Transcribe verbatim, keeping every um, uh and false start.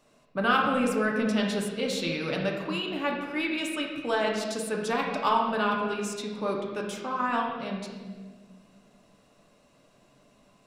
Monopolies were a contentious issue, and the Queen had previously pledged to subject all monopolies to, quote, the trial and